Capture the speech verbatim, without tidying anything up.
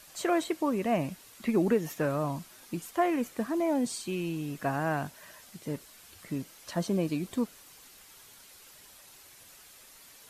칠월 십오일에 되게 오래됐어요. 이 스타일리스트 한혜연 씨가 이제 그 자신의 이제 유튜브